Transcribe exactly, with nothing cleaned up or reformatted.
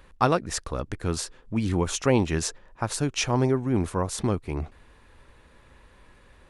I like this club because we who are strangers have so charming a room for our smoking.